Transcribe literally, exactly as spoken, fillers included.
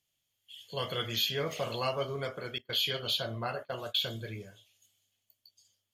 La tradició parlava d'una predicació de sant Marc a Alexandria.